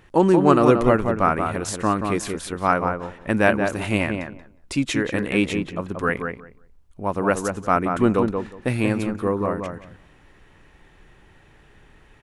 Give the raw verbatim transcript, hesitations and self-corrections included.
Only one other part of the body had a strong case for survival, and that was the hand, teacher and agent of the brain. While the rest of the body dwindled, the hands would grow larger.